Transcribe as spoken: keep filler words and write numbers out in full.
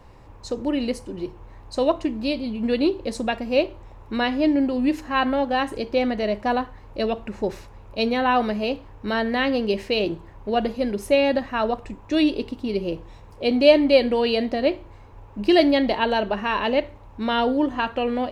so ɓuri lesɗude so waktuji jeeɗiɗi joni e subaka he ma hendu ndu wif ha nogas e temedere kala e waktu fof e ñalawma he ma nangue ngue feeñ wada hendu seeda ha waktu joyi e kikide he e nden nde ndo yentere gila ñande alarba ha alet ma wul ha tolno